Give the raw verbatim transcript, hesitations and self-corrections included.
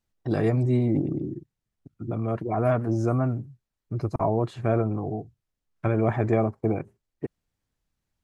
الأيام دي لما أرجع لها بالزمن ما تتعوضش فعلا، وخلي الواحد يعرف كده